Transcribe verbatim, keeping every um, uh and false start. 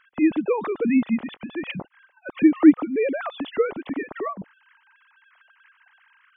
He is a dog of an easy disposition, and too frequently allows his drover to get drunk.